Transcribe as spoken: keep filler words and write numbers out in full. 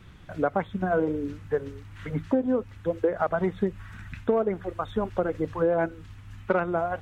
la página del, del ministerio, donde aparece toda la información para que puedan trasladarse